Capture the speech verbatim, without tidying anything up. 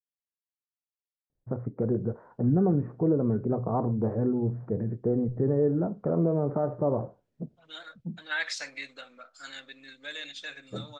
في الكارير ده. انما مش كل لما يجيلك عرض حلو في كارير تاني تاني، لا الكلام ده ما ينفعش طبعا. انا انا عكسك جدا بقى. انا بالنسبه لي انا شايف ان هو